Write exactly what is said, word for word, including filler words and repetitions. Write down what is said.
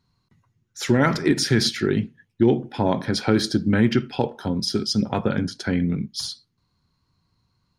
Throughout its history, York Park has hosted major pop concerts and other entertainments.